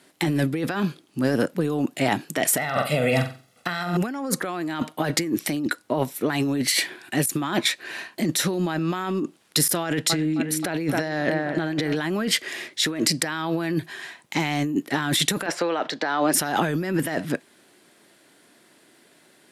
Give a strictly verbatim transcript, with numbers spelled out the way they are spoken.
and the river, where we all, yeah, that's our area. Um, when I was growing up, I didn't think of language as much until my mum decided to study the Ngarrindjeri language. She went to Darwin and uh, she took us all up to Darwin. So I remember that v-